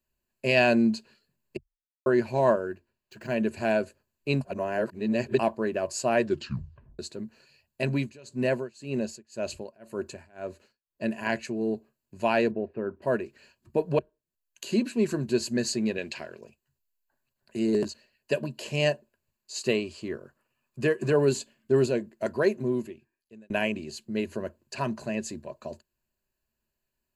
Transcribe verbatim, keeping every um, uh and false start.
And it's very hard to kind of have in operate outside the system. And we've just never seen a successful effort to have an actual viable third party. But what keeps me from dismissing it entirely is that we can't stay here. There, there was there was a, a great movie in the nineties made from a Tom Clancy book called